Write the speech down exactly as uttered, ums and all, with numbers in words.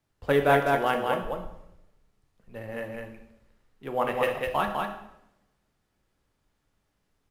play back to line one, one. And then you want to hit apply.